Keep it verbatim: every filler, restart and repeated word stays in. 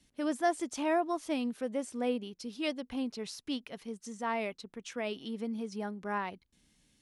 It was thus a terrible thing for this lady to hear the painter speak of his desire to portray even his young bride.